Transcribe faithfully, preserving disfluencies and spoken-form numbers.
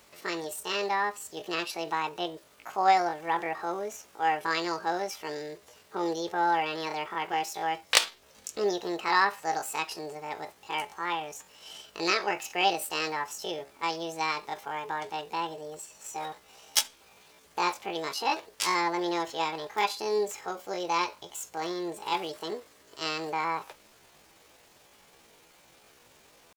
find you standoffs. You can actually buy a big coil of rubber hose or vinyl hose from Home Depot or any other hardware store, and you can cut off little sections of it with a pair of pliers, and that works great as standoffs too. I used that before I bought a big bag of these, so that's pretty much it. Uh, let me know if you have any questions. Hopefully that explains everything, and uh,